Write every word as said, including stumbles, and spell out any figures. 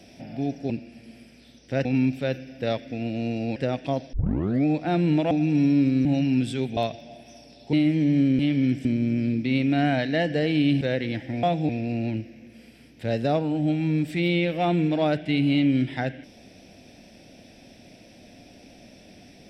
ربكم فاتقوا تقطعوا أمرهم زبرا كلهم بما لديه فرحون فذرهم في غمرتهم حتى